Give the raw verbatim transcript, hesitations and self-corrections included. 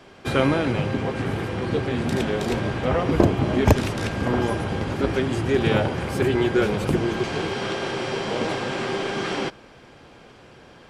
Профессиональный. Вот, вот это изделие лунный корабль пишет про вот это изделие средней дальности воздуха.